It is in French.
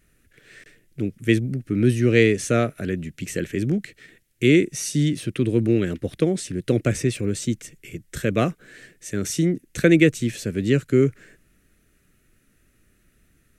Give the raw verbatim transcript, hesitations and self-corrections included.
Donc Facebook peut mesurer ça à l'aide du pixel Facebook. Et si ce taux de rebond est important, si le temps passé sur le site est très bas, c'est un signe très négatif. Ça veut dire que